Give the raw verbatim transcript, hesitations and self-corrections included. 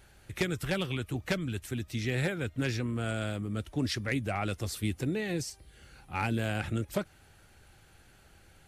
كانت غلغلت وكملت في الاتجاه هذا تنجم ما تكونش بعيدة على تصفية الناس، على احنا نتفكر